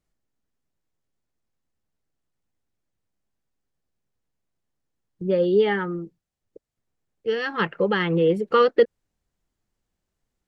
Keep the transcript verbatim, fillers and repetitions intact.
Vậy um, kế hoạch của bà vậy có tính